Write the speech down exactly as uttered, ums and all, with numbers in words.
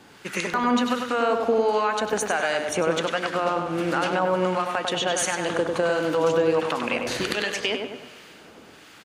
Am început cu acea testare psihologică, pentru că al meu nu va face șase ani decât în douăzeci și doi octombrie. Bună ție!